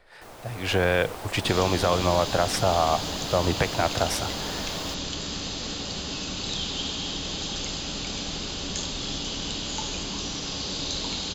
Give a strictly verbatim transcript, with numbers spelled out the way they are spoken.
Takže určite veľmi zaujímavá trasa a veľmi pekná trasa.